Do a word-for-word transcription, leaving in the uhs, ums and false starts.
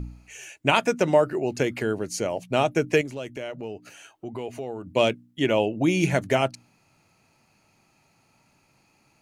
Not that the market will take care of itself, not that things like that will will go forward, but, you know, we have got to